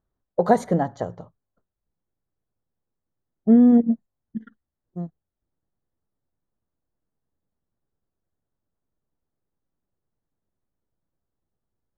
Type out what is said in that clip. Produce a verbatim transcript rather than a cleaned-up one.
おかしくなっちゃうと。うん。うん。